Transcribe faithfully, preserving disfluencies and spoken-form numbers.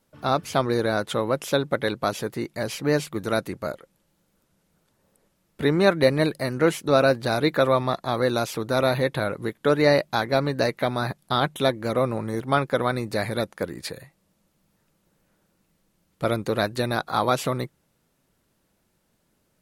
આપ સાંભળી રહ્યા છો વત્સલ પટેલ પાસેથી એસબીએસ ગુજરાતી પર. પ્રીમિયર ડેનિયલ એન્ડ્રુસ દ્વારા જારી કરવામાં આવેલા સુધારા હેઠળ વિક્ટોરિયાએ આગામી દાયકામાં આઠ લાખ ઘરોનું નિર્માણ કરવાની જાહેરાત કરી છે. પરંતુ રાજ્યના આવાસોની